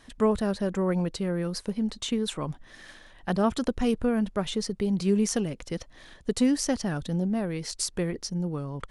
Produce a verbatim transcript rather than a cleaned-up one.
She brought out her drawing materials for him to choose from, and after the paper and brushes had been duly selected, the two set out in the merriest spirits in the world.